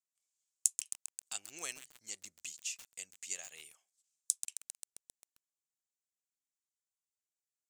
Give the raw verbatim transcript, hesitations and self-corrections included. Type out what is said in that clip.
Ang'wen nyadibich en piero ariyo.